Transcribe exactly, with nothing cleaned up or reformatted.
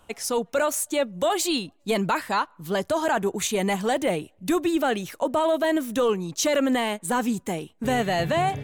Jsou prostě boží. Jen bacha, v Letohradu už je nehledej. Do bývalých obaloven v Dolní Čermné zavítej. w w w